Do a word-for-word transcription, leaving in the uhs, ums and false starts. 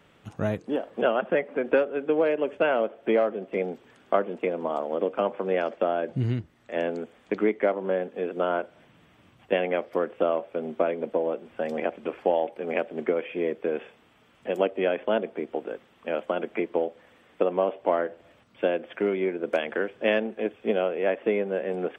right? Yeah, no, I think that the, the way it looks now, it's the Argentine Argentina model. It'll come from the outside, mm-hmm. and the Greek government is not standing up for itself and biting the bullet and saying we have to default and we have to negotiate this, and like the Icelandic people did. You know, Icelandic people, for the most part, said screw you to the bankers, and it's you know I see in the in the